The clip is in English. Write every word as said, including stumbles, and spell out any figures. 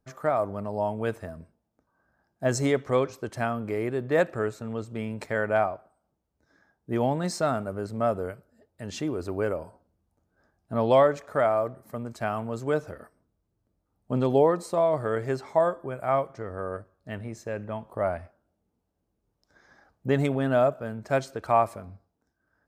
crowd went along with him. As he approached the town gate, a dead person was being carried out, the only son of his mother, and she was a widow. And a large crowd from the town was with her. When the Lord saw her, his heart went out to her, and he said, "Don't cry." Then he went up and touched the coffin.